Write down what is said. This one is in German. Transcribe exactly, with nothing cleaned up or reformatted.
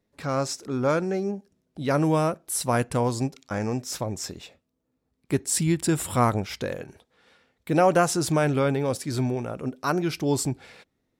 Cast Learning Januar zweitausendeinundzwanzig. Gezielte Fragen stellen. Genau das ist mein Learning aus diesem Monat und angestoßen